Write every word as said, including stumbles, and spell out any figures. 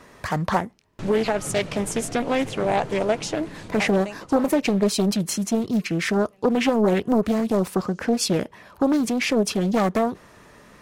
谈判。We have said consistently throughout the election. 他说，我们在整个选举期间一直说，我们认为目标要符合科学，我们已经授权耀东